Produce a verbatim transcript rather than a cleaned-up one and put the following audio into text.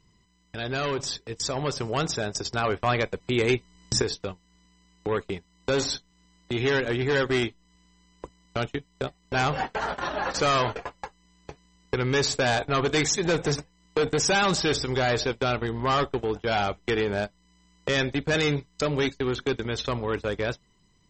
And I know it's it's almost in one sense, it's now we finally got the P A system working. Does you hear it? You hear every? Don't you now? So gonna miss that. No, but they the, the the sound system guys have done a remarkable job getting that. And depending, some weeks it was good to miss some words, I guess.